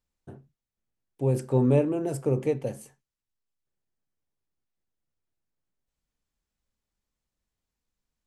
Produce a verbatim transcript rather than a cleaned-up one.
Pues comerme unas croquetas.